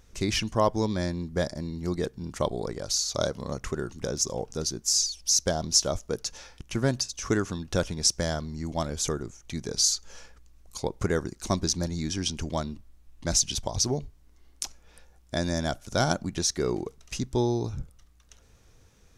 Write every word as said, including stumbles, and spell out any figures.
problem and and you'll get in trouble, I guess. I don't know, Twitter does all does its spam stuff, but to prevent Twitter from detecting a spam, you want to sort of do this. Put every clump as many users into one message as possible. And then after that, we just go people